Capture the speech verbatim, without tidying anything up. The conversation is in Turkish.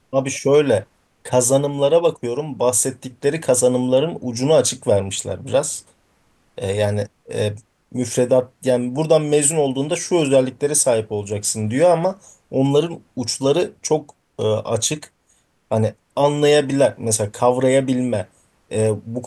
Abi şöyle, kazanımlara bakıyorum. Bahsettikleri kazanımların ucunu açık vermişler biraz. E, yani e, müfredat, yani buradan mezun olduğunda şu özelliklere sahip olacaksın diyor ama onların uçları çok e, açık. Hani anlayabilen, mesela kavrayabilme, e, bu